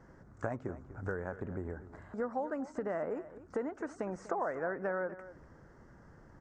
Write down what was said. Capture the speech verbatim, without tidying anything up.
Thank you. I'm very happy to be here. Your holdings today, it's an interesting story. They're, they're